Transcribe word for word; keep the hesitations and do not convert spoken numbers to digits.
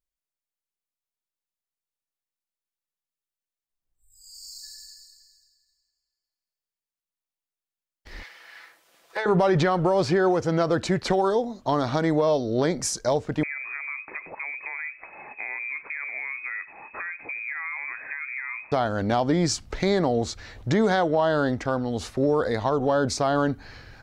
Hey everybody, John Burroughs here with another tutorial on a Honeywell Lynx L fifty-one. Siren. Now these panels do have wiring terminals for a hardwired siren.